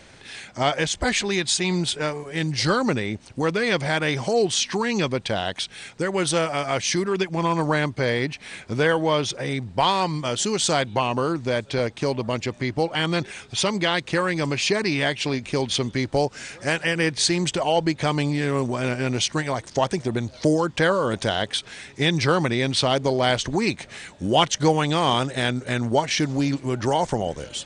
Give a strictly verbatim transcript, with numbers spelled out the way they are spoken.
Uh, especially, it seems, uh, in Germany, where they have had a whole string of attacks. There was a, a shooter that went on a rampage. There was a bomb, a suicide bomber that uh, killed a bunch of people. And then some guy carrying a machete actually killed some people. And, and it seems to all be coming, you know, in, in a string, like I think there have been four terror attacks in Germany inside the last week. What's going on, and, and what should we draw from all this?